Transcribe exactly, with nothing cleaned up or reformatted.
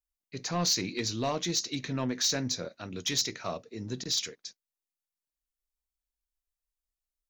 Itarsi is largest economic center and logistic hub in the district.